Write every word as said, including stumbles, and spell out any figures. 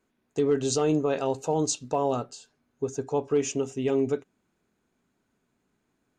They were designed by Alphonse Ballat with the cooperation of the Young Vic.